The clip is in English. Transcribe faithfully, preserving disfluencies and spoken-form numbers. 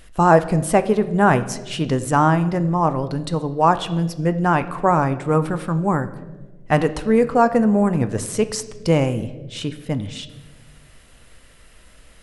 Five consecutive nights she designed and modeled until the watchman's midnight cry drove her from work, and at three o'clock in the morning of the sixth day she finished.